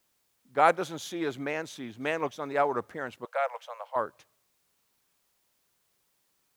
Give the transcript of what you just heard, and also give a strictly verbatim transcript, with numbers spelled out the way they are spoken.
God doesn't see as man sees. Man looks on the outward appearance, but God looks on the heart.